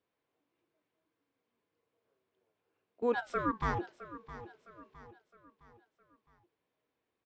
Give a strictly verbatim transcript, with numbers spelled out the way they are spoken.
курица